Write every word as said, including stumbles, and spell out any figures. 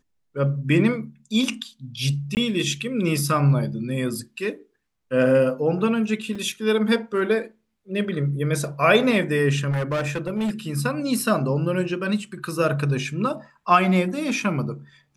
Ya benim ilk ciddi ilişkim Nisan'laydı ne yazık ki. Ee, ondan önceki ilişkilerim hep böyle ne bileyim ya mesela aynı evde yaşamaya başladığım ilk insan Nisan'da. Ondan önce ben hiçbir kız arkadaşımla aynı evde yaşamadım.